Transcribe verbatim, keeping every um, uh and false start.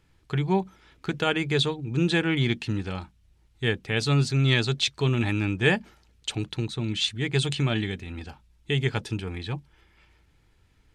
그리고 그 딸이 계속 문제를 일으킵니다. 예, 대선 승리해서 집권은 했는데 정통성 시비에 계속 휘말리게 됩니다. 예, 이게 같은 점이죠.